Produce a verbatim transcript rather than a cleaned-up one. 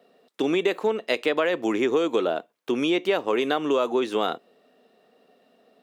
তুমি দেখোন একেবাৰে বুঢ়ী হৈ গলা, তুমি এতিয়া হৰিনাম লোৱাগৈ যোৱা।